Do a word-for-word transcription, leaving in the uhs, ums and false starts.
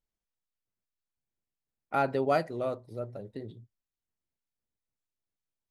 Ah, The White Lotus. Ah, tá, entendi.